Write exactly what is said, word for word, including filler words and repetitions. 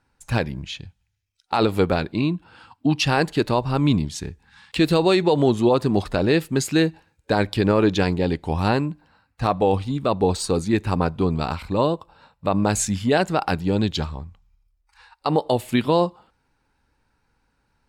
تری میشه. علاوه بر این او چند کتاب هم می نویسه. کتابایی با موضوعات مختلف مثل در کنار جنگل کهن، تباهی و بازسازی تمدن و اخلاق و مسیحیت و ادیان جهان. اما آفریقا